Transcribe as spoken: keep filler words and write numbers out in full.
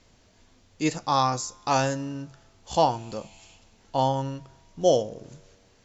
It has an hand on move